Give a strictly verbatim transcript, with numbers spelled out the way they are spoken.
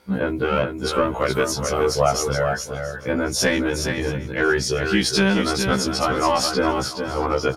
and uh, and it's grown quite a bit since I was last there. And then same in, in areas of Houston, and I spent some time in Austin. I went to